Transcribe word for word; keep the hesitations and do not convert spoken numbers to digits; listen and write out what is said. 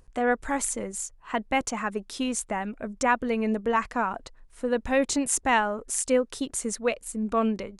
Their oppressors had better have accused them of dabbling in the black art, for the potent spell still keeps his wits in bondage.